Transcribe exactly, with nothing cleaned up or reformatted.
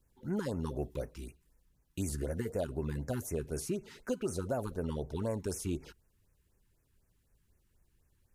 най-много пъти. Изградете аргументацията си, като задавате на опонента си